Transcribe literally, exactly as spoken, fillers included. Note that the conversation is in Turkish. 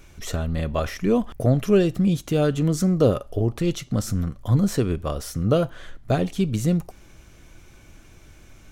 yükselmeye başlıyor. Kontrol etme ihtiyacımızın da ortaya çıkmasının ana sebebi aslında belki bizim